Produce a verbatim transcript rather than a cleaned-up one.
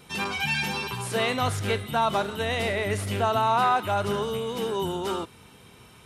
Se non schietta per resta la caru